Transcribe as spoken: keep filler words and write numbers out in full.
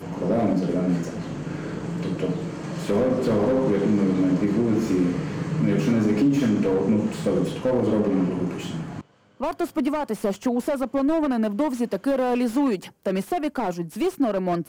Складаємо дерев'яний цех. Тобто цього, цього року, я думаю, на дві вулиці, ну, якщо не закінчимо, то одну сто відсотків зробимо, другу почнемо. Варто сподіватися, що усе заплановане невдовзі таки реалізують. Та місцеві кажуть, звісно, ремонт